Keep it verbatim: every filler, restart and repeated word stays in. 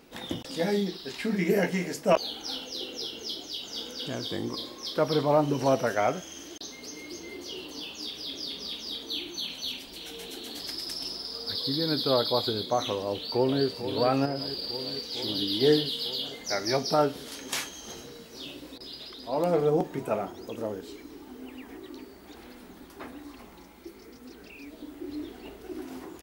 ¿Qué hay? El churi que hay aquí que está. Ya lo tengo. Está preparando para atacar. Aquí viene toda clase de pájaros, halcones, iguanas, churigués, gaviotas. Ahora el reloj pitará otra vez.